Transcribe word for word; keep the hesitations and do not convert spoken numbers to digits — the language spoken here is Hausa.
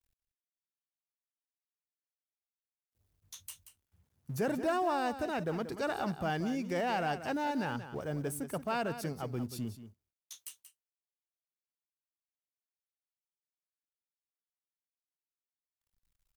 Jar dawa tana da matuƙar amfani ga yara ƙanana waɗanda suka fara cin abinci.